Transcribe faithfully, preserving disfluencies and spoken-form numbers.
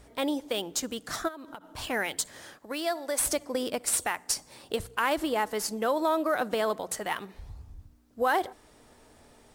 anything to become a parent realistically expect if I V F is no longer available to them? What